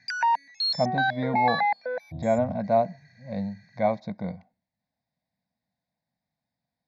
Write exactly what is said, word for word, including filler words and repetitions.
Compassville Walk, Jalan Adat and Gul Circle.